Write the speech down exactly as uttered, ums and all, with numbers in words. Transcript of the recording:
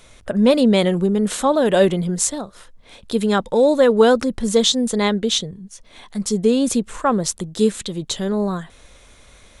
But many men and women followed Odin himself, giving up all their worldly possessions and ambitions, and to these he promised the gift of eternal life.